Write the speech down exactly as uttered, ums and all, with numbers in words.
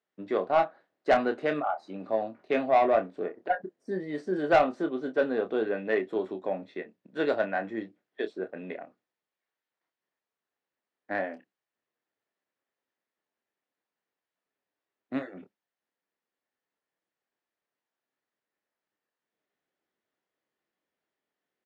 成就，他讲的天马行空、天花乱坠，但是事事实上是不是真的有对人类做出贡献，这个很难去确实衡量。哎，嗯，